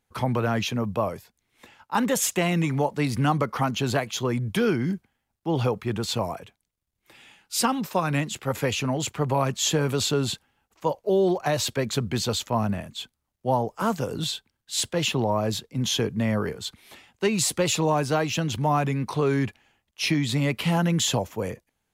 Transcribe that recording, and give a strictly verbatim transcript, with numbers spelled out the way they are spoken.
combination of both. Understanding what these number crunchers actually do will help you decide. Some finance professionals provide services for all aspects of business finance, while others specialise in certain areas. These specialisations might include choosing accounting software,